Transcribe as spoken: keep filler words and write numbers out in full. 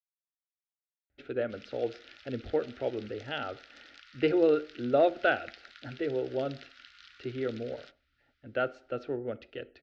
for them and solves an important problem they have, they will love that and they will want to hear more. And that's that's where we want to get to.